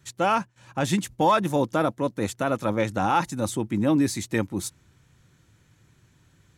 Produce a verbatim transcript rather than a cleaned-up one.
Está? A gente pode voltar a protestar através da arte, na sua opinião, nesses tempos